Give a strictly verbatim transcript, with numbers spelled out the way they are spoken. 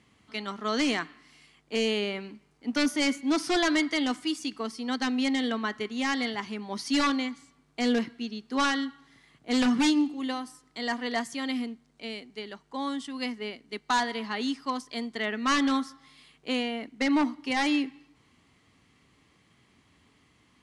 que nos rodea. Eh, entonces, no solamente en lo físico, sino también en lo material, en las emociones, en lo espiritual, en los vínculos, en las relaciones en, eh, de los cónyuges, de, de padres a hijos, entre hermanos. Eh, vemos que hay